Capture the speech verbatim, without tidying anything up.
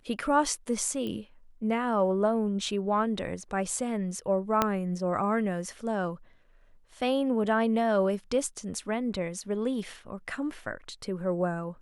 He crossed the sea. Now alone she wanders by Seines or Rhines or Arno's flow. Fain would I know if distance renders relief or comfort to her woe.